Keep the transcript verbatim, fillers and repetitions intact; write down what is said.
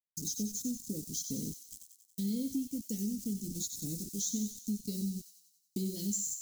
Stöckchen vorgestellt. All die Gedanken, die mich gerade beschäftigen, belasten